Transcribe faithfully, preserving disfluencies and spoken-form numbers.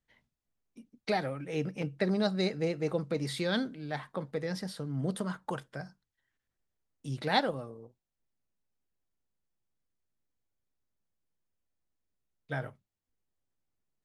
Claro, en, en términos de, de- de competición, las competencias son mucho más cortas. Y claro, claro.